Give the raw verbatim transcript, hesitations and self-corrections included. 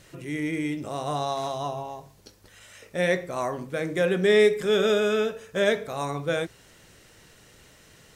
E carvengel mekre, e carvengel